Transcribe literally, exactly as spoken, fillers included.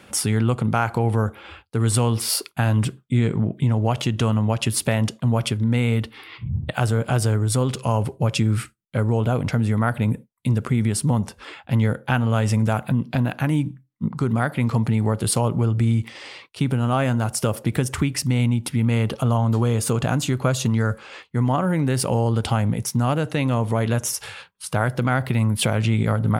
So you're looking back over the results and you you know what you've done and what you've spent and what you've made as a as a result of what you've uh, rolled out in terms of your marketing in the previous month, and you're analyzing that. And and any good marketing company worth their salt will be keeping an eye on that stuff, because tweaks may need to be made along the way. So to answer your question, you're you're monitoring this all the time. It's not a thing of, right, let's start the marketing strategy or the